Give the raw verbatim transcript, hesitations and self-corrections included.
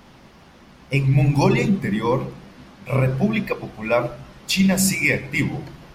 En Mongolia Interior, República Popular China sigue activo.